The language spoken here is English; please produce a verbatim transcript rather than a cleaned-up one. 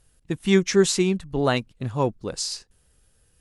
The future seemed blank and hopeless.